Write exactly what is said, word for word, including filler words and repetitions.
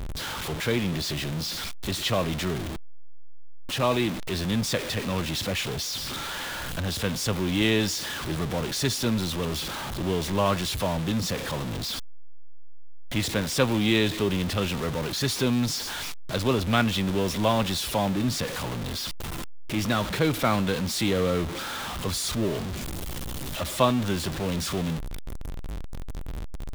for trading decisions is Charlie Drew. Charlie is an insect technology specialist and has spent several years with robotic systems as well as the world's largest farmed insect colonies. He spent several years building intelligent robotic systems as well as managing the world's largest farmed insect colonies. He's now co-founder and C O O of Swarm, a fund that is deploying Swarm in